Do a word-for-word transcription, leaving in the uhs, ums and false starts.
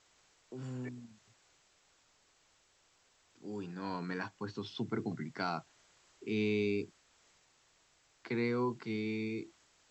Mm, Uy, no, me la has puesto súper complicada. Eh, Creo que